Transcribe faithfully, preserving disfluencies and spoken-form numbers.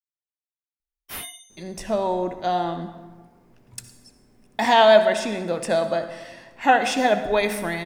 and told, um, however, she didn't go tell, but her, she had a boyfriend